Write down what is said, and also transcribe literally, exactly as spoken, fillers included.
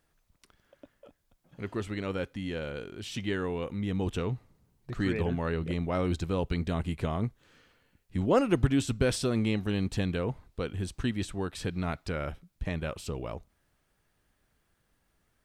And, of course, we know that the uh, Shigeru Miyamoto the created creator. the whole Mario yep. game while he was developing Donkey Kong. He wanted to produce a best-selling game for Nintendo, but his previous works had not uh, panned out so well.